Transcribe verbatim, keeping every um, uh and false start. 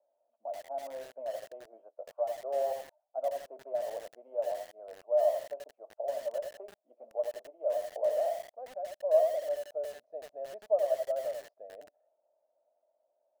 my cameras, being able to see who's at the front door, and obviously being able to watch video on here as well. Especially if you're following the recipe, you can watch the video and follow that. Okay, alright, that makes perfect sense. Now this one I don't understand.